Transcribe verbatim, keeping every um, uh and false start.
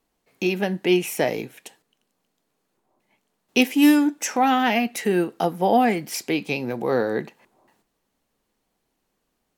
even be saved. If you try to avoid speaking the word,